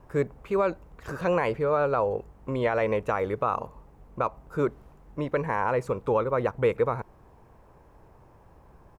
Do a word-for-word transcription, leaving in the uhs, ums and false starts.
คือพี่ว่าคือข้างในพี่ว่าเรามีอะไรในใจหรือเปล่าแบบคือมีปัญหาอะไรส่วนตัวหรือเปล่าอยากเบรกหรือเปล่า